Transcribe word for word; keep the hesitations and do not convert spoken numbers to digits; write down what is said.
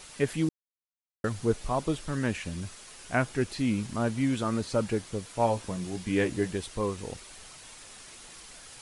If you will, with Papa's permission, after tea, my views on the subject of Falkland will be at your disposal.